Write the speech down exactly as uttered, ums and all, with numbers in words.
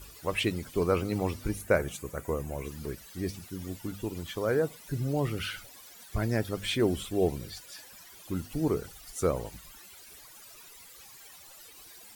вообще никто даже не может представить, что такое может быть. Если ты двукультурный человек, ты можешь понять вообще условность культуры в целом.